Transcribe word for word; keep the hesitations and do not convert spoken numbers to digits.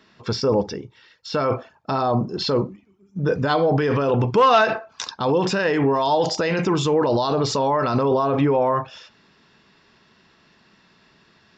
facility. So, um, so th that won't be available. But I will tell you, we're all staying at the resort. A lot of us are, and I know a lot of you are.